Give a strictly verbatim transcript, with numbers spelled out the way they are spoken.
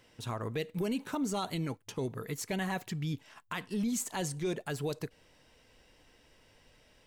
hardware. But when it comes out in October, it's going to have to be at least as good as what the